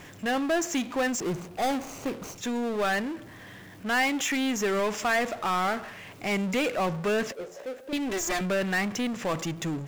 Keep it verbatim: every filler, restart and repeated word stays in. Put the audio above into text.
Number sequence is S six two one nine three zero five R and date of birth is fifteenth December nineteen forty-two.